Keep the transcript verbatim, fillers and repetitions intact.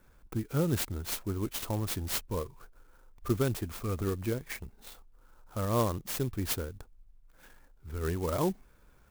The earnestness with which Thomasin spoke prevented further objections. Her aunt simply said, "Very well.